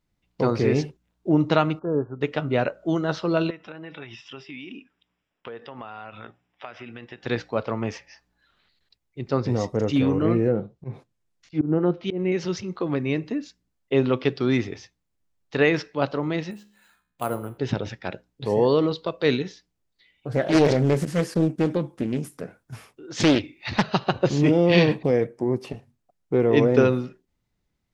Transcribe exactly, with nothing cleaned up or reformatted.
Ok. Entonces, un trámite de esos de cambiar una sola letra en el registro civil puede tomar fácilmente tres, cuatro meses. No, Entonces, pero si qué uno, aburrido. si uno no tiene esos inconvenientes, es lo que tú dices, tres, cuatro meses para uno empezar a sacar O sea, todos los papeles o sea, y tres después, meses es un tiempo optimista. sí, sí. No, pues pucha. Pero bueno. Entonces,